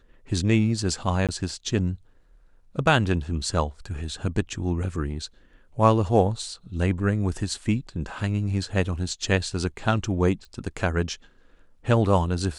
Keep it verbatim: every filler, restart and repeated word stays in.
his knees as high as his chin, abandoned himself to his habitual reveries, while the horse, labouring with his feet and hanging his head on his chest as a counterweight to the carriage, held on as if